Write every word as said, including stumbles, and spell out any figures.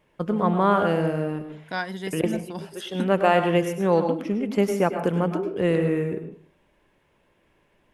ama e, Gayri resmi nasıl resmi oldu? dışında gayri resmi oldum. Çünkü test yaptırmadım. E,